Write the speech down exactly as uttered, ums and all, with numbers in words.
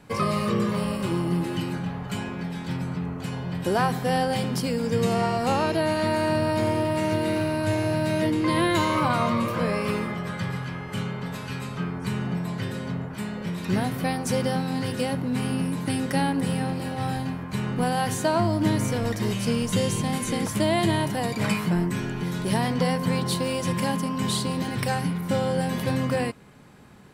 Well, I fell into the water, and now I'm free. My friends, they don't really get me, think I'm the only one. Well, I sold my soul to Jesus, and since then I've had no fun. Behind every tree is a cutting machine and a kite falling from grace.